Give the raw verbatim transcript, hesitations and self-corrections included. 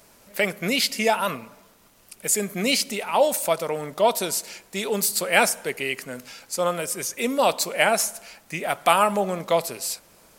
fängt nicht hier an. Es sind nicht die Aufforderungen Gottes, die uns zuerst begegnen, sondern es ist immer zuerst die Erbarmungen Gottes.